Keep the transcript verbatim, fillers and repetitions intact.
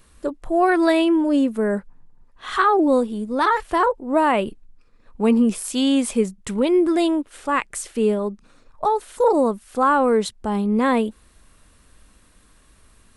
The poor lame weaver, how will he laugh outright when he sees his dwindling flax field all full of flowers by night?